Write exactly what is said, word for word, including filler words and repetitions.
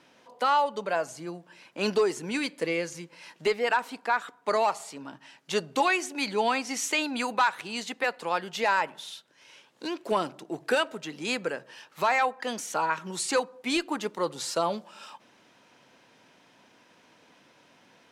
Total do Brasil, em dois mil e treze, deverá ficar próxima de dois milhões e cem mil barris de petróleo diários, enquanto o Campo de Libra vai alcançar, no seu pico de produção,